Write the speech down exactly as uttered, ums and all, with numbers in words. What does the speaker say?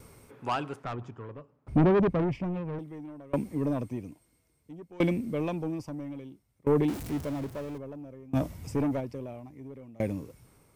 Valve സ്ഥാപിച്ചിട്ടുള്ളത്. നിരവധി പരീക്ഷണങ്ങൾ railway ഇതിനോടകം ഇവിടെ നടത്തിയിരുന്നു. എങ്കിൽ പോലും വെള്ളം പൊങ്ങുന്ന സമയങ്ങളിൽ റോഡിൽ ഈ പറഞ്ഞ അടിപ്പാതയിൽ വെള്ളം നിറയുന്ന സ്ഥിരം കാഴ്ചകളാണ് ഇതുവരെ ഉണ്ടായിരുന്നത്.